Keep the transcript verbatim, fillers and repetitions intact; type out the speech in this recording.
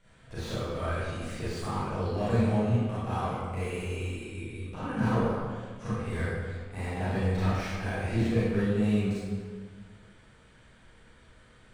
So uh, he has found a loving home about a about an hour from here, and I've been in touch. Uh, he's been renamed